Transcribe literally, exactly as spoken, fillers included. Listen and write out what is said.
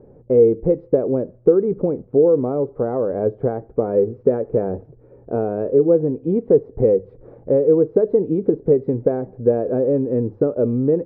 a pitch that went thirty point four miles per hour as tracked by StatCast. Uh, it was an eephus pitch. Uh, it was such an eephus pitch, in fact, that uh, and, and so a, min-